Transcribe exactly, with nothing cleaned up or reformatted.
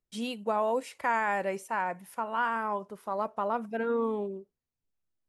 de igual aos caras, sabe? Falar alto, falar palavrão.